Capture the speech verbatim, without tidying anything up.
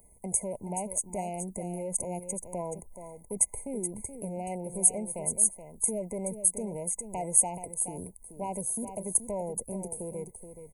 until it marked down the nearest electric bulb, which proved, in line with his inference, to have been extinguished by the socket key, while the heat of its bulb indicated